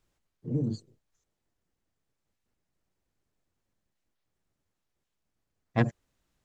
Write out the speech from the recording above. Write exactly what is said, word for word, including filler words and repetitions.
Isso. É